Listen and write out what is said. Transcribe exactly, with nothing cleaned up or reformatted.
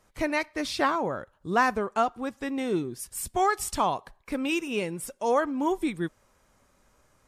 Connect the Shower, lather up with the news, sports talk, comedians, or movie reviews.